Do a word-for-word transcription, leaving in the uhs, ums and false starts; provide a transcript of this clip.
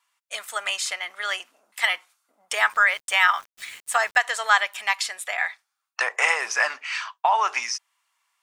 inflammation and really kind of damper it down. So I bet there's a lot of connections there. There is. And all of these